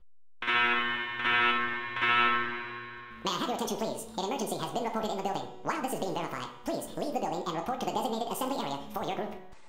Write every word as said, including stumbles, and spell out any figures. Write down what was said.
May I have your attention, please? An emergency has been reported in the building. While this is being verified, please leave the building and report to the designated assembly area for your group.